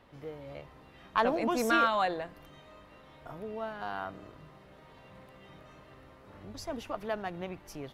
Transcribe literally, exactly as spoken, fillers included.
ده على طب انت معه ولا؟ هو بصي انا بشوف افلام اجنبي كتير،